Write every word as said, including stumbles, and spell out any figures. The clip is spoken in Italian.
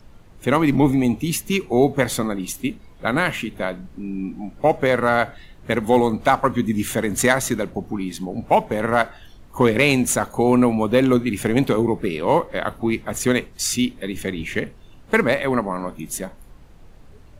fenomeni movimentisti o personalisti, la nascita mh, un po' per, per volontà proprio di differenziarsi dal populismo, un po' per coerenza con un modello di riferimento europeo eh, a cui Azione si riferisce, per me è una buona notizia.